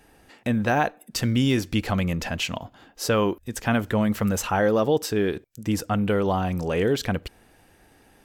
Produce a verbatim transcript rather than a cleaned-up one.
And that, to me, is becoming intentional. So it's kind of going from this higher level to these underlying layers, kind of